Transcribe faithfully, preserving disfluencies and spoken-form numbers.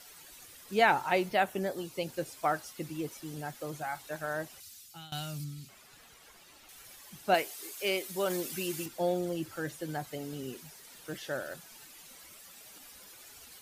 Yeah, I definitely think the Sparks could be a team that goes after her. Um, but it wouldn't be the only person that they need, for sure.